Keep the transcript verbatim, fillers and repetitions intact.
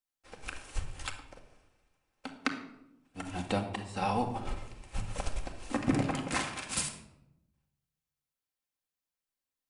I'm gonna dump this out.